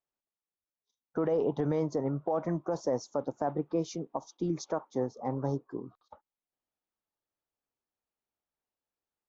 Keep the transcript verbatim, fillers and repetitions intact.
Today it remains an important process for the fabrication of steel structures and vehicles.